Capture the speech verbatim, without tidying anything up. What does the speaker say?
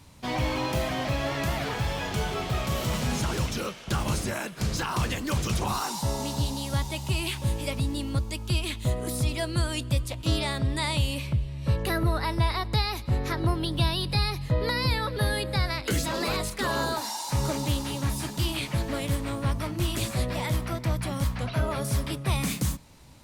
右には敵、左にも敵、後ろ向いてちゃいらない。顔洗って歯も磨いて前を向いたらいざ Let's go。 コンビニは好き、燃えるのはゴミ、やることちょっと多すぎて